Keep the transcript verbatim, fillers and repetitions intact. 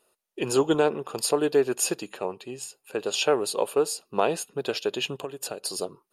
In sogenannten Consolidated City Counties fällt das Sheriff's Office meist mit der städtischen Polizei zusammen.